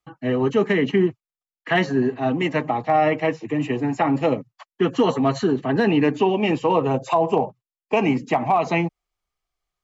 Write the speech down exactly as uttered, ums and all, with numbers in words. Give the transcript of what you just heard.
哎，我就可以去开始呃 Meet 打开，开始跟学生上课，就做什么事，反正你的桌面所有的操作跟你讲话的声音